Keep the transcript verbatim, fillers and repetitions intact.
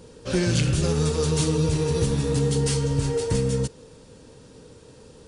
Is love.